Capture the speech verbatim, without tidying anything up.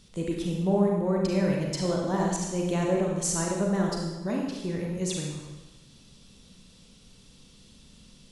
They became more and more daring until at last they gathered on the side of a mountain right here in Israel.